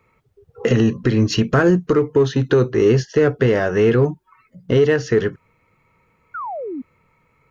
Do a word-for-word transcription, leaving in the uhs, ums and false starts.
El principal propósito de este apeadero era servir